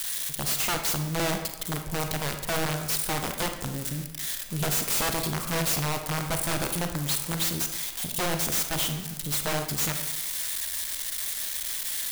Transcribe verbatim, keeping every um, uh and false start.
With his troops en route to the point of Artois further up the river, we had succeeded in crossing our path before the Emperor's forces had any suspicion of his well descent.